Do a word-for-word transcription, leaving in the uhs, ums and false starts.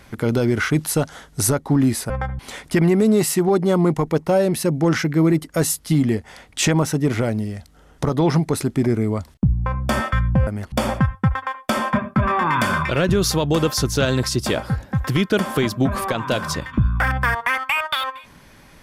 когда вершится закулиса. Тем не менее, сегодня мы попытаемся больше говорить о стиле, чем о содержании. Продолжим после перерыва. Радио «Свобода» в социальных сетях. Твиттер, Фейсбук, ВКонтакте.